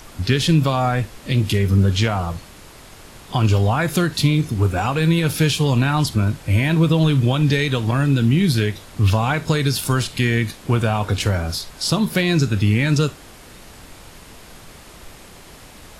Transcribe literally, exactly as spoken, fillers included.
Dish and Vi, and gave him the job. On July thirteenth, without any official announcement, and with only one day to learn the music, Vi played his first gig with Alcatraz. Some fans at the De Anza